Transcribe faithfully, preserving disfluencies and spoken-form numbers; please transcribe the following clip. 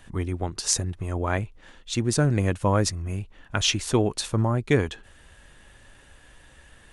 really want to send me away. She was only advising me, as she thought, for my good.